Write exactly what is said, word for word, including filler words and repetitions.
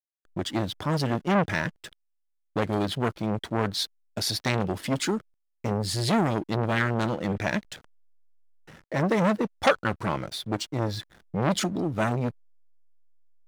which is positive impact, LEGO is working towards a sustainable future, and zero environmental impact. And they have a partner promise, which is mutual value